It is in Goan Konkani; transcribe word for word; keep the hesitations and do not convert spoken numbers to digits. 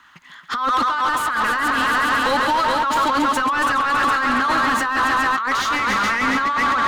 हांव तुका आतां सांगलां न्ही ओप्पो फोन जवळ जवळ नऊ हजार आठशे णव्याण्णव